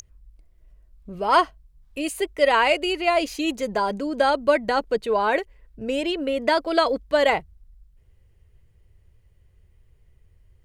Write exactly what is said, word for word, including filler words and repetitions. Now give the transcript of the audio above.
वाह्! इस कराए दी रिहायशी जैदादु दा बड्डा पचोआड़ मेरी मेदा कोला उप्पर ऐ।